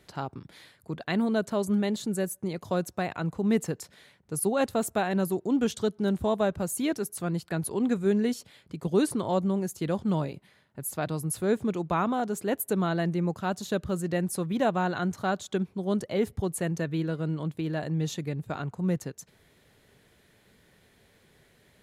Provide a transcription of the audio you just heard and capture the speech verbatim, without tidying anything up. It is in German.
haben. Gut hunderttausend Menschen setzten ihr Kreuz bei Uncommitted. Dass so etwas bei einer so unbestrittenen Vorwahl passiert, ist zwar nicht ganz ungewöhnlich, die Größenordnung ist jedoch neu. Als zweitausendzwölf mit Obama das letzte Mal ein demokratischer Präsident zur Wiederwahl antrat, stimmten rund elf Prozent der Wählerinnen und Wähler in Michigan für Uncommitted.